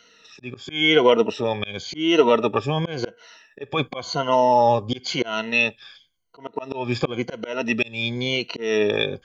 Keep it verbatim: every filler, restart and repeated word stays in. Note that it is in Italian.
Dico sì, lo guardo il prossimo mese, sì, lo guardo il prossimo mese, e poi passano dieci anni, come quando ho visto La vita è bella di Benigni, che